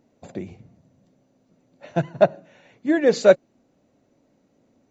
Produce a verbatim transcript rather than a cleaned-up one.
You're just such